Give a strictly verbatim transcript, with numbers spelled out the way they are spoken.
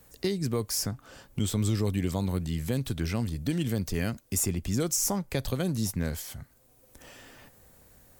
et Xbox. Nous sommes aujourd'hui le vendredi vingt-deux janvier deux mille vingt et un et c'est l'épisode cent quatre-vingt-dix-neuf.